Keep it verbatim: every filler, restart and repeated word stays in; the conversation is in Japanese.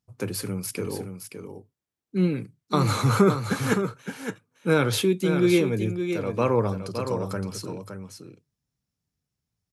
ったりするんですけど、するんですけど、うん、あの、だからシューティングゲームで言ったらバロラントとかわかります？わかります？